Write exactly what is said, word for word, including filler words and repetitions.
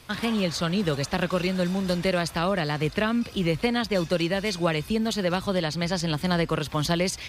Y el sonido que está recorriendo el mundo entero hasta ahora, la de Trump y decenas de autoridades guareciéndose debajo de las mesas en la cena de corresponsales